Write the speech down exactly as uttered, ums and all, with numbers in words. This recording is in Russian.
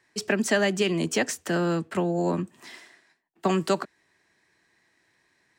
Есть прям целый отдельный текст про, по-моему, то,